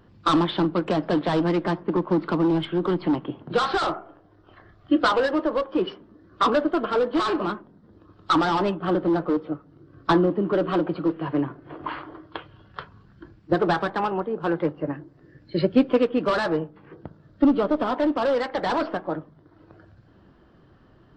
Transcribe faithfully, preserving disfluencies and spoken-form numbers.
আমার সম্পর্কে আজকাল ড্রাইভারের কাছ থেকে খোঁজ খবর নেওয়া শুরু করেছে নাকি? যশোর, তুই পাগলের মতো বকছিস। আমরা তো তোর ভালো জানি মা। আমার অনেক ভালো তোমরা করেছো, আর নতুন করে ভালো কিছু করতে হবে না। দেখো, ব্যাপারটা আমার মোটেই ভালো ঠেকছে না। শেষে কি থেকে কি গড়াবে, তুমি যত তাড়াতাড়ি পারো এর একটা ব্যবস্থা করো।